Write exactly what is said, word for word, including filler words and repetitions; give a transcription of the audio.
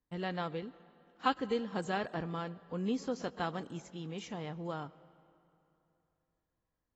پہلا ناول حق دل ہزار ارمان انیس سو ستاون عیسوی میں شائع ہوا۔